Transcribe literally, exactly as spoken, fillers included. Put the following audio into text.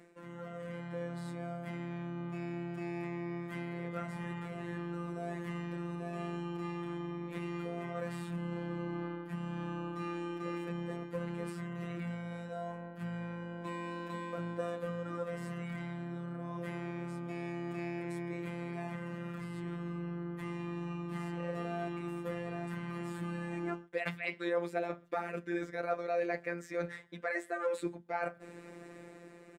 Tensión que vas metiendo dentro de mi corazón, perfecta en cualquier sentido. Tu pantalón o vestido robas mi respiración. Quisiera que fueras mi sueño perfecto. Llegamos a la parte desgarradora de la canción y para esta vamos a ocupar